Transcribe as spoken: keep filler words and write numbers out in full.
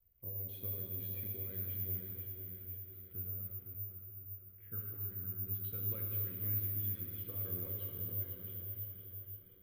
I'll unsolder these two wires and uh, carefully remove this, because I'd like to reuse it using the solder lux for wires.